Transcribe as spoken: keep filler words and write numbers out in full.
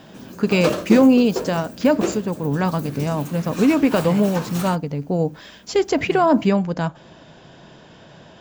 그게 비용이 진짜 기하급수적으로 올라가게 돼요. 그래서 의료비가 너무 증가하게 되고 실제 필요한 비용보다